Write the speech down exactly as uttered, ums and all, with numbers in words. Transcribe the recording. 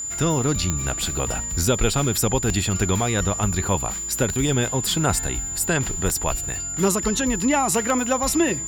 To rodzinna przygoda. Zapraszamy w sobotę dziesiątego maja do Andrychowa. Startujemy o trzynastej. Wstęp bezpłatny. Na zakończenie dnia zagramy dla Was my.